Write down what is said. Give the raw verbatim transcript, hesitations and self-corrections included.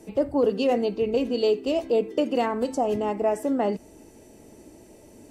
ഇട്ട് കുറുകി വന്നിട്ടുണ്ട്. ഇതിലേക്ക് എട്ട് ഗ്രാം ചൈന ഗ്രാസ് മെൽറ്റ്